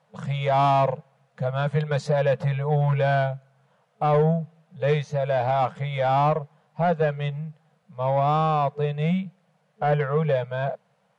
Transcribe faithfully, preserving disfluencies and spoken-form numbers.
خيار كما في المسألة الأولى أو ليس لها خيار، هذا من مواطن العلماء